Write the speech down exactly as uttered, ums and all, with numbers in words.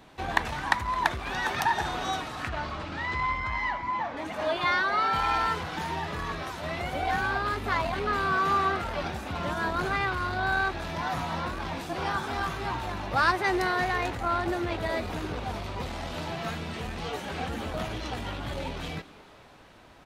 Wow, sana all iPhone. Oh my God.